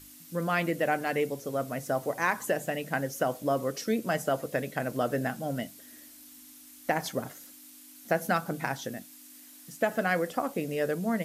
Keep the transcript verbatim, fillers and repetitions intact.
reminded that I'm not able to love myself or access any kind of self-love or treat myself with any kind of love in that moment. That's rough. That's not compassionate. Steph and I were talking the other morning.